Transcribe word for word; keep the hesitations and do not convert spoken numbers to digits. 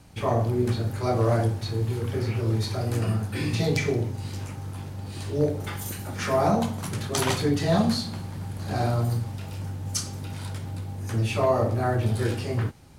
Tribal Williams have collaborated to do a feasibility study on a potential walk trail between the two towns. Um, and the Shire of Narrogin are very keen to